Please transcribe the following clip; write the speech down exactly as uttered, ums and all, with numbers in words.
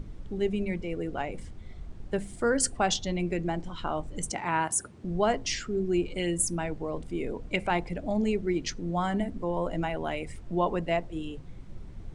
living your daily life, the first question in good mental health is to ask, what truly is my worldview? If I could only reach one goal in my life, what would that be?